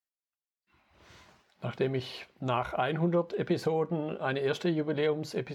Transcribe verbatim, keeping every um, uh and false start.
Nachdem ich nach hundert Episoden eine erste Jubiläumsepisode